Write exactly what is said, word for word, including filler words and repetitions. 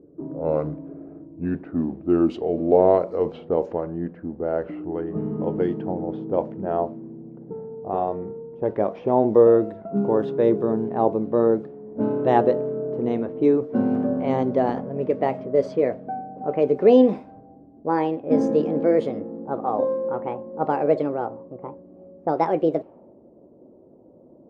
on YouTube. There's a lot of stuff on YouTube, actually, of atonal stuff now. Um, check out Schoenberg, of course, Webern, Alvin Berg, Babbitt, to name a few. And uh, let me get back to this here. Okay, the green line is the inversion of O, okay, of our original row, okay? So that would be the